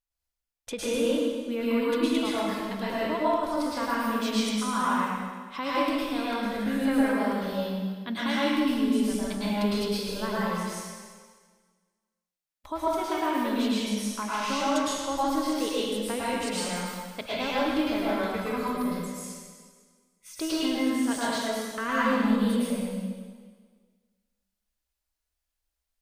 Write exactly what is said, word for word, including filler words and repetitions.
Today, we are going to be talking about what positive affirmations are, how they can help improve our well-being, and how we can use them in our day-to-day lives. Positive affirmations are short, positive statements about yourself that help you develop your confidence. Statements such as, "I am amazing,"